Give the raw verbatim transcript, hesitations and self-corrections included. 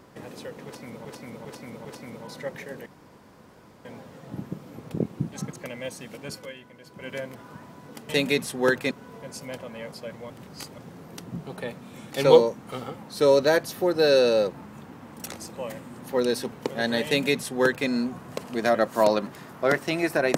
I had to start twisting the twisting the twisting the twisting the whole structure to, and it just gets kind of messy, but this way you can just put it in. I think it's working. And cement on the outside one. So. Okay. And so, what, uh-huh. so that's for the supply. For the, for the and I think it's working without a problem. Other thing is that I